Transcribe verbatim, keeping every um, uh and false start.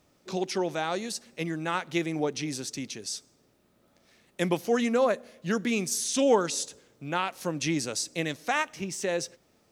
cultural values, and you're not giving what Jesus teaches. And before you know it, you're being sourced not from Jesus. And in fact, he says,